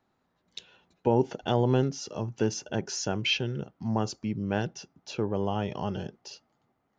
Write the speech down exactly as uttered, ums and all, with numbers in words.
Both elements of this exemption must be met to rely on it.